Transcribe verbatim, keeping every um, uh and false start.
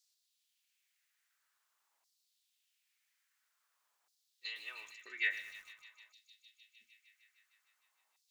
É mesmo? Por quê?